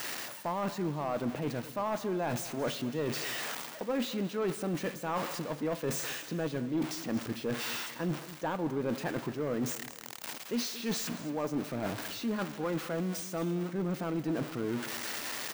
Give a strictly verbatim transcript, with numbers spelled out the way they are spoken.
far too hard and paid her far too less for what she did. Although she enjoyed some trips out of the office to measure meat temperature and dabbled with her technical drawings, this just wasn't for her. She had boyfriends, some whom her family didn't approve,